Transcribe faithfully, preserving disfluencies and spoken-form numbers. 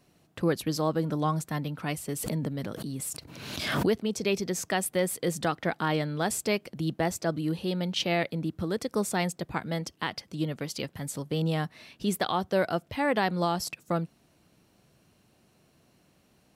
towards resolving the long-standing crisis in the Middle East. With me today to discuss this is Doctor Ian Lustig, the Bess W. Heyman Chair in the Political Science Department at the University of Pennsylvania. He's the author of Paradigm Lost from